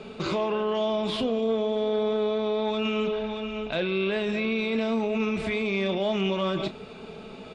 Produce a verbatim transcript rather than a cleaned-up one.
الخراصون الذين هم في غمرة